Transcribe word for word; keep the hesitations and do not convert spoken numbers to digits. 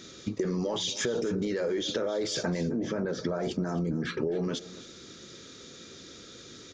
liegt im Mostviertel Niederösterreichs an den Ufern des gleichnamigen Stromes.